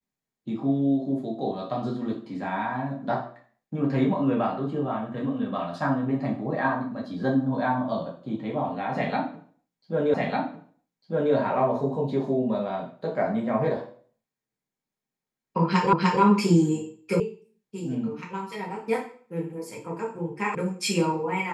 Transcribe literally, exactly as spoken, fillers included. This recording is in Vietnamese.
Thì khu khu phố cổ là toàn dân du lịch thì giá đắt, nhưng mà thấy mọi người bảo, tôi chưa vào nhưng thấy mọi người bảo là sang đến bên thành phố Hội An ấy, mà chỉ dân Hội An ở thì thấy bảo giá rẻ lắm, chứ như rẻ lắm, chứ như ở Hạ Long là không không chia khu mà là tất cả như nhau hết à? Ở Hạ Long Hạ Long thì kiểu thì ở Ừ. Hạ Long sẽ là đắt nhất, rồi nó sẽ có các vùng khác Đông Triều hay là